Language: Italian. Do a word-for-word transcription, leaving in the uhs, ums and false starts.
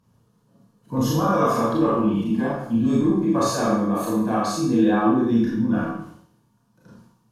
Consumata la frattura politica, i due gruppi passarono ad affrontarsi nelle aule dei tribunali.